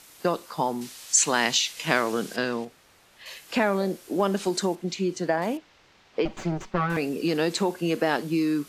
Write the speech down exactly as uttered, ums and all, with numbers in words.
dot com slash Carolyn Earl. Carolyn, wonderful talking to you today. It's inspiring, you know, talking about you